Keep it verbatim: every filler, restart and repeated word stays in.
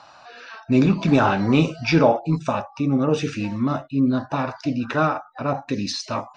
Negli ultimi anni girò infatti numerosi film in parti di caratterista.